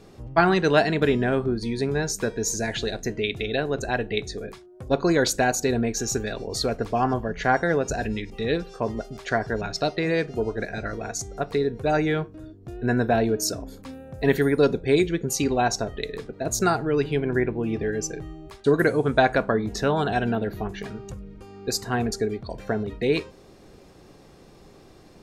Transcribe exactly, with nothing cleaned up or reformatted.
Finally, to let anybody know who's using this that this is actually up-to-date data, let's add a date to it. Luckily, our stats data makes this available, so at the bottom of our tracker, let's add a new div called tracker last updated, where we're going to add our last updated value, and then the value itself. And if you reload the page, we can see last updated, but that's not really human readable either, is it? So we're going to open back up our util and add another function. This time it's going to be called friendly date.